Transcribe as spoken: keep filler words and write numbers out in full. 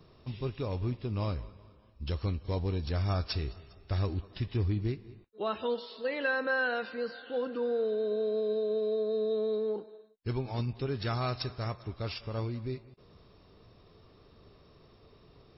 সম্পর্কে অবহিত নয় যখন কবরে যাহা আছে তাহা উত্থিত হইবে। এবং অন্তরে যাহা আছে তাহা প্রকাশ করা হইবে।